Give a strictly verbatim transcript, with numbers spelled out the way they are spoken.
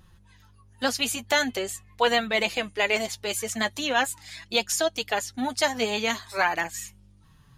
Los visitantes pueden ver ejemplares de especies nativas y exóticas, muchas de ellas raras.